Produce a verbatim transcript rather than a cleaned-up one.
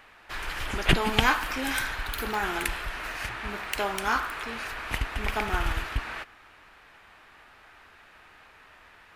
Metongak lah kemangan. Metongak lah kemangan.